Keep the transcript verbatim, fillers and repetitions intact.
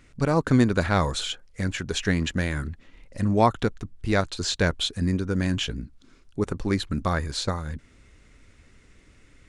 "But I'll come into the house," answered the strange man, and walked up the piazza steps and into the mansion, with a policeman by his side.